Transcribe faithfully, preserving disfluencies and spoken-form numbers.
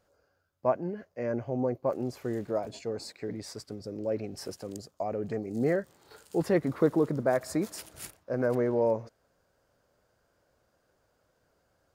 button and HomeLink buttons for your garage door security systems and lighting systems, auto dimming mirror. We'll take a quick look at the back seats and then we will